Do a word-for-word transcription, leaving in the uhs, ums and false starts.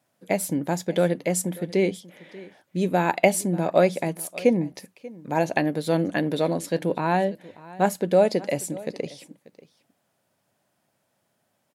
Essen? Was bedeutet Essen für dich? Wie war Essen bei euch als Kind? War das eine beson- ein besonderes Ritual? Was bedeutet Essen für dich?